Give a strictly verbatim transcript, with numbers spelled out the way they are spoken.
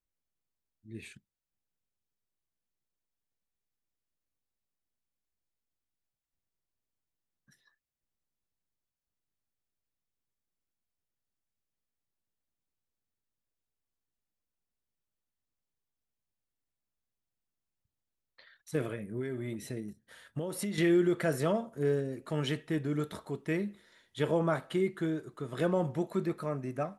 Les choses. C'est vrai, oui, oui. C'est... Moi aussi, j'ai eu l'occasion, euh, quand j'étais de l'autre côté, j'ai remarqué que, que vraiment beaucoup de candidats